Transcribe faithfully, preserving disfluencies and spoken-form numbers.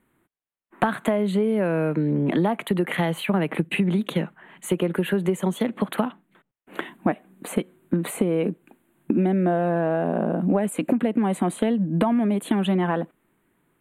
Partager, hem, l'acte de création avec le public, c'est quelque chose d'essentiel pour toi? Ouais, c'est c'est même, heu, ouais, c'est complètement essentiel dans mon métier en général.